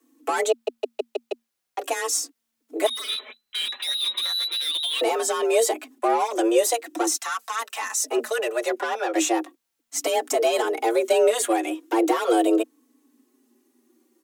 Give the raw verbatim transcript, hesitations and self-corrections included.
Podcasts, Amazon Music, for all the music plus top podcasts included with your Prime membership. Stay up to date on everything newsworthy by downloading the